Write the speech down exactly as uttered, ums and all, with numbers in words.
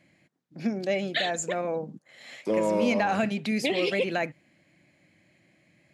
Then he does know. Because me and that So honeydews were already like